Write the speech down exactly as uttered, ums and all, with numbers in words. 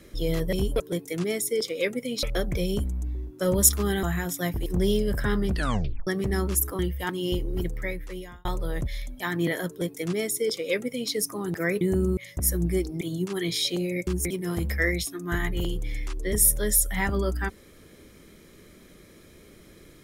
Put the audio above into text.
Yeah, they uplifted message or everything should update. But what's going on? How's life? Leave a comment down. Let me know what's going on. If y'all need me to pray for y'all, or y'all need an uplifting message, or everything's just going great. News, some good news you want to share, you know, encourage somebody. Let's let's have a little conversation.